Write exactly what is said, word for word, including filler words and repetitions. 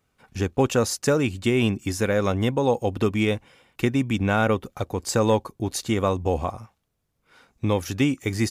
že počas celých dejín Izraela nebolo obdobie, kedy by národ ako celok uctieval Boha. No vždy existoval